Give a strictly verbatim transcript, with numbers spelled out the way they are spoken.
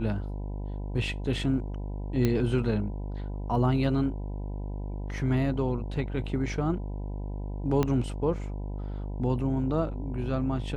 Beşiktaş'ın e, özür dilerim. Alanya'nın kümeye doğru tek rakibi şu an Bodrumspor. Bodrum'un da güzel maçları